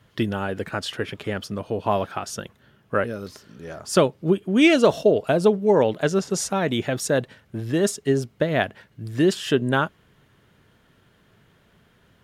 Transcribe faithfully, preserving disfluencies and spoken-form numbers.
deny the concentration camps and the whole Holocaust thing, right? Yeah, that's, yeah. So we, we as a whole, as a world, as a society have said, this is bad. This should not